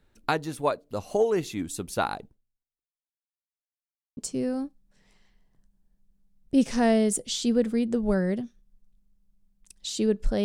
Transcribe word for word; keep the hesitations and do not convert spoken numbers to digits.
I just watched the whole issue subside. Too, because she would read the word, she would play